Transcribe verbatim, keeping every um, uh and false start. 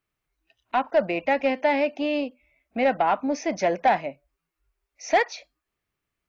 आपका बेटा कहता है कि मेरा बाप मुझसे जलता है। सच?